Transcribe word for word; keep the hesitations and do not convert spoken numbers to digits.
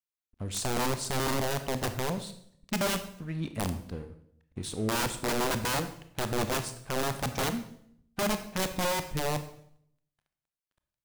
Our son summoned her to the house did not re-enter. His oars were about, having just come off a jump, but had no appeared